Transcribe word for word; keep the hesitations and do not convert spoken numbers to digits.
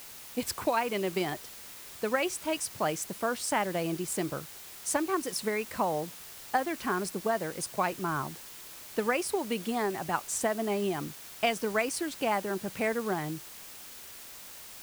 It's quite an event. The race takes place the first Saturday in December. Sometimes it's very cold. Other times the weather is quite mild. The race will begin about seven a m As the racers gather and prepare to run,